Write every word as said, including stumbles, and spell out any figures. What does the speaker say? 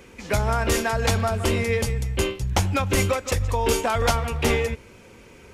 Gone in a limousine. No figure check out a ranking.